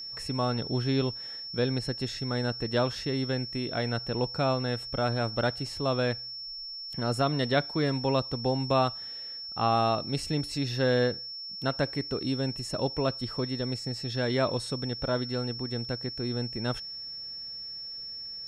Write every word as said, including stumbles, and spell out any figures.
maximálne užil. Veľmi sa teším aj na tie ďalšie eventy, aj na tie lokálne v Prahe a v Bratislave. A za mňa ďakujem, bola to bomba a myslím si, že na takéto eventy sa oplatí chodiť a myslím si, že aj ja osobne pravidelne budem takéto eventy navštívať.